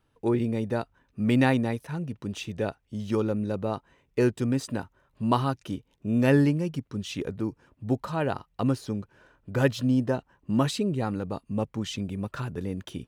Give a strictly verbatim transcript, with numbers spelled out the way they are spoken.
ꯑꯣꯏꯔꯤꯉꯩꯗ ꯃꯤꯅꯥꯏ ꯅꯥꯏꯊꯥꯡꯒꯤ ꯄꯨꯟꯁꯤꯗ ꯌꯣꯜꯂꯝꯂꯕ ꯏꯜꯇꯨꯠꯃꯤꯁꯅ ꯃꯍꯥꯛꯀꯤ ꯉꯜꯂꯤꯉꯩꯒꯤ ꯄꯨꯟꯁꯤ ꯑꯗꯨ ꯕꯨꯈꯥꯔꯥ ꯑꯃꯁꯨꯡ ꯘꯖꯅꯤꯗ ꯃꯁꯤꯡ ꯌꯥꯝꯂꯕ ꯃꯄꯨꯁꯤꯡꯒꯤ ꯃꯈꯥꯗ ꯂꯦꯟꯈꯤ꯫